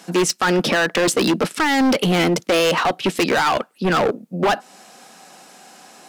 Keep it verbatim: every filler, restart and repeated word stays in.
these fun characters that you befriend, and they help you figure out, you know, what